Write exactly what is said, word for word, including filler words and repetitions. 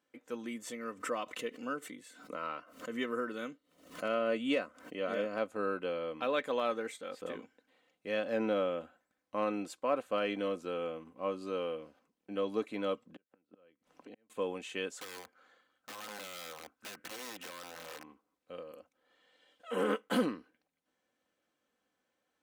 Like the lead singer of Dropkick Murphys. Nah. Have you ever heard of them? Uh, yeah. Yeah, yeah. I have heard. Um, I like a lot of their stuff, so, too. Yeah, and uh, on Spotify, you know, the, I was, uh, you know, looking up different, like, info and shit, so on uh, their page on, um, uh,